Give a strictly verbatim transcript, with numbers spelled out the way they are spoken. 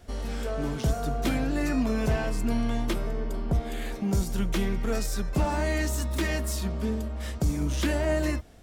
Может, и были мы разными, но с другим просыпаясь, ответь себе, неужели